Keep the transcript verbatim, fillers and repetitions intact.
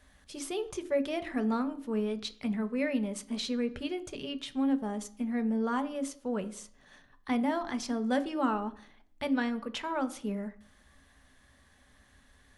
She seemed to forget her long voyage and her weariness as she repeated to each one of us in her melodious voice, "I know I shall love you all, and my Uncle Charles here."